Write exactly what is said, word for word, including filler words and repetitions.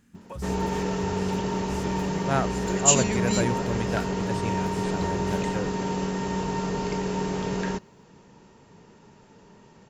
Mä allekirjoitan just tuon, mitä, mitä sinä sanoit.